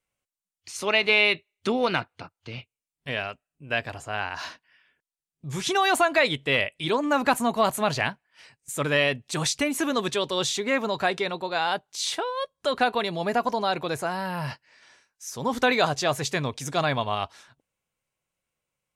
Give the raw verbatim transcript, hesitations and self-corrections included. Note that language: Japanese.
それでどうなったって？いやだからさ、部費の予算会議っていろんな部活の子集まるじゃん。それで女子テニス部の部長と手芸部の会計の子がちょっと過去に揉めたことのある子でさ、その二人が鉢合わせしてんの気づかないまま